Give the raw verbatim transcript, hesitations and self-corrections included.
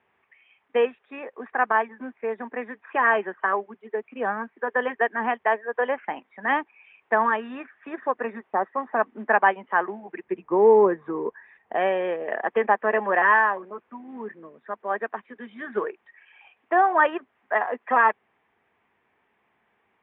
desde que os trabalhos não sejam prejudiciais à saúde da criança e do adolescente, na realidade do adolescente, né? Então, aí, se for prejudicial, se for um trabalho insalubre, perigoso, é, atentatório moral, noturno, só pode a partir dos dezoito. Então, aí, é, claro,